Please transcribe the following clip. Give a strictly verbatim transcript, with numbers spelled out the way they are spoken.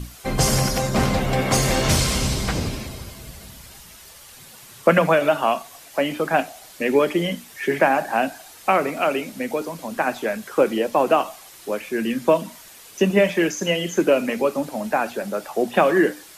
观众朋友们好，欢迎收看美国之音时事大家谈二零二零美国总统大选特别报道，我是林峰。今天是四年一次的美国总统大选的投票日，